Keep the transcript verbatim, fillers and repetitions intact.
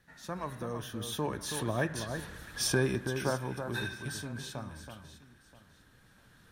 Some of those who saw it slide say it traveled with a hissing sound.